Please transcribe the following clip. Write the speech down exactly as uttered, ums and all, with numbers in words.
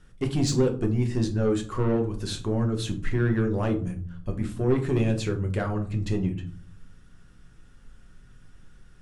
Icky's lip beneath his nose curled with the scorn of superior enlightenment, but before he could answer, McGowan continued.